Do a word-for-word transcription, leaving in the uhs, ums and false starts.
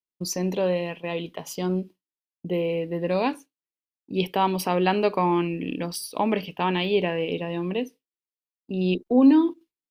un centro de rehabilitación de, de drogas y estábamos hablando con los hombres que estaban ahí, era de, era de hombres, y uno